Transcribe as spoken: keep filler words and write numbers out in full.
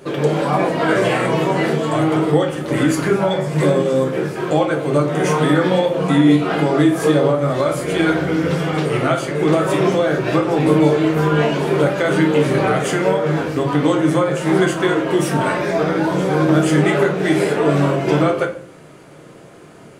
Hoćete iskreno, one podatke što imamo i koalicija Vladana Vasića i naši podaci, to je vrlo, vrlo, da kažem, izjednačeno. Dok ne dođu zvanični izveštaj, tu smo. Znači, nikakvih podataka